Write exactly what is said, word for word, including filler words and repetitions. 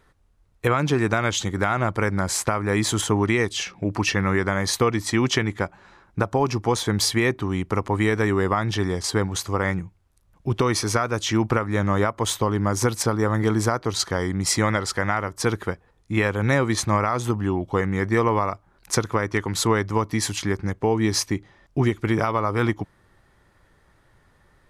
Evanđelje današnjeg dana pred nas stavlja Isusovu riječ, upućenu jedanaestorici učenika, da pođu po svem svijetu i propovijedaju evanđelje svemu stvorenju. U toj se zadaći upravljenoj apostolima zrcali evangelizatorska i misionarska narav crkve, jer neovisno o razdoblju u kojem je djelovala, crkva je tijekom svoje dvotisućljetne povijesti uvijek pridavala veliku